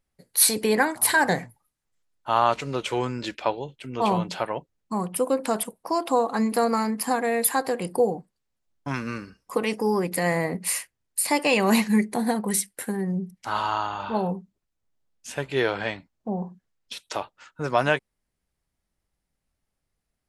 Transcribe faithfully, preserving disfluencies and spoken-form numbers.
집이랑 차를. 아, 좀 더 좋은 집하고 좀 더 좋은 어, 차로? 어, 조금 더 좋고 더 안전한 차를 사드리고, 음, 음. 그리고 이제 세계 여행을 떠나고 싶은, 아, 어, 세계 여행. 어, 좋다. 근데 만약